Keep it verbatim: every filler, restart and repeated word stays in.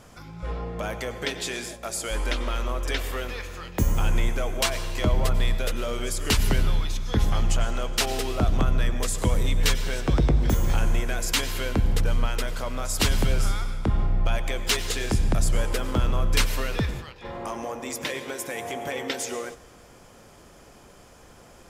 Bag of bitches, I swear them man are different. I need a white girl, I need a Lois Griffin. I'm tryna ball like my name was Scottie Pippen. I need that Smithin', the man that come like Smithers. Bag of bitches, I swear them man are different. I'm on these pavements taking payments, drawing